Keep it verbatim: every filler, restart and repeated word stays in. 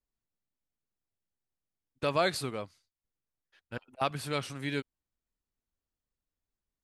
Da war ich sogar. Da habe ich sogar schon ein Video.